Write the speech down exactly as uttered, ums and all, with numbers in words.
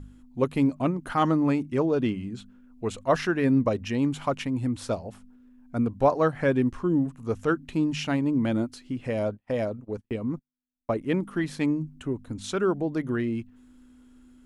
looking uncommonly ill at ease, was ushered in by James Hutching himself, and the butler had improved the thirteen shining minutes he had had with him by increasing to a considerable degree